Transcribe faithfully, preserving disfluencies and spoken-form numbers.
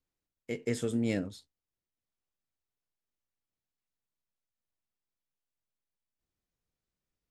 e- esos miedos.